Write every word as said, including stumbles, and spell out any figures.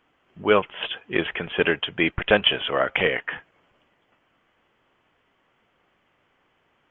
whilst is considered to be pretentious or archaic.